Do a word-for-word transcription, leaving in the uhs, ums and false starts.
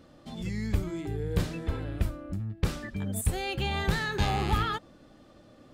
You, yeah. I'm sinking.